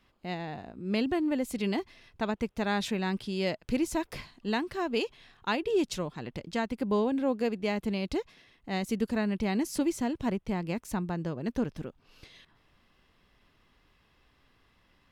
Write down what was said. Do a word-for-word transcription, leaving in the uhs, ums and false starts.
Melbourne වල සිටින තවත් එක්තරා ශ්‍රී ලාංකීය පිරිසක් ලංකාවේ I D H රෝහලට ජාතික බෝවන් රෝග විද්‍යායතනයට සිදු කරන්නට යන සුවිසල් පරිත්‍යාගයක් සම්බන්ධව වන තොරතුරු.